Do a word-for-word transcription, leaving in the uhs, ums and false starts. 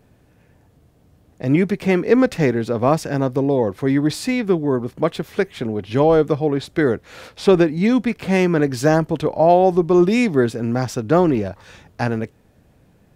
And you became imitators of us and of the Lord, for you received the word with much affliction, with joy of the Holy Spirit, so that you became an example to all the believers in Macedonia and in